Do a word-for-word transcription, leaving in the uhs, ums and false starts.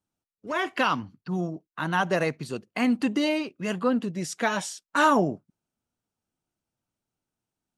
Welcome to another episode, and today we are going to discuss how